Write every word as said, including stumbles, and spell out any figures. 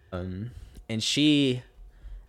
Um, and she